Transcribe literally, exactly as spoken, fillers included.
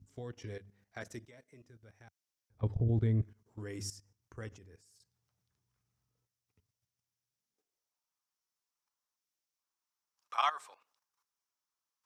fortunate as to get into the habit of holding race prejudice. Powerful.